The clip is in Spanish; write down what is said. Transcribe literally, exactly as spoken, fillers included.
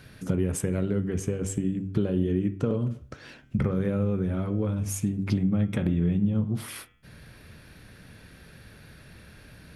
Gustaría hacer algo que sea así, playerito, rodeado de agua, así, clima caribeño. Uf,